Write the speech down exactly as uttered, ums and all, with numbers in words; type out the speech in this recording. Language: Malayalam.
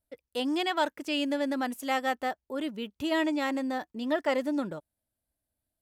എങ്ങനെ വർക്ക് ചെയ്യുന്നുവെന്ന് മനസിലാകാത്ത ഒരു വിഡ്ഢിയാണ് ഞാനെന്ന് നിങ്ങൾ കരുതുന്നുണ്ടോ?